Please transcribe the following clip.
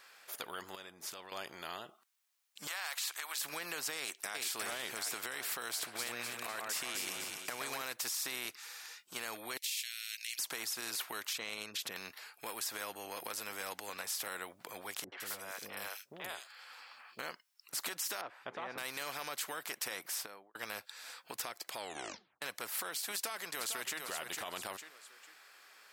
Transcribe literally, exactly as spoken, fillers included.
that were implemented in Silverlight and not? Yeah, actually, it was Windows eight, actually. Right. It was the very first WinRT. And we wanted to see, you know, which namespaces were changed and what was available, what wasn't available, and I started a, a wiki for that. Yeah. Yeah. Yeah. It's good stuff. That's awesome. And I know how much work it takes, so we're going to, we'll talk to Paul in a minute. But first, who's talking to us, Richard? Grab the comment.